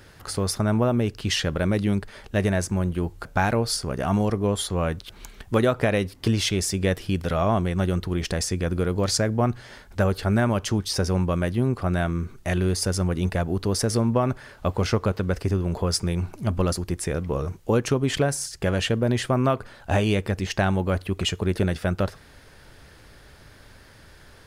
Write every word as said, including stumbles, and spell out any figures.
szólsz, hanem valamelyik kisebbre megyünk, legyen ez mondjuk Párosz, vagy Amorgosz, vagy, vagy akár egy klisé-sziget, Hidra, ami egy nagyon turistás sziget Görögországban, de hogyha nem a csúcs szezonban megyünk, hanem előszezon, vagy inkább utószezonban, akkor sokkal többet ki tudunk hozni abból az úti célból. Olcsóbb is lesz, kevesebben is vannak, a helyieket is támogatjuk, és akkor itt jön egy fenntartható